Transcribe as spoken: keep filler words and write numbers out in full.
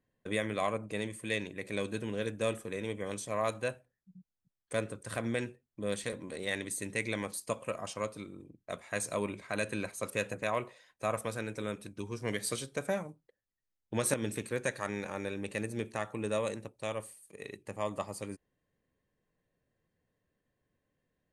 ده بيعمل عرض جانبي فلاني، لكن لو اديته من غير الدواء الفلاني ما بيعملش العرض ده. فانت بتخمن بش- يعني باستنتاج لما تستقرأ عشرات الابحاث او الحالات اللي حصل فيها تفاعل، تعرف مثلا انت لما بتديهوش ما بيحصلش التفاعل. ومثلا من فكرتك عن عن الميكانيزم بتاع كل دواء، انت بتعرف التفاعل ده حصل ازاي.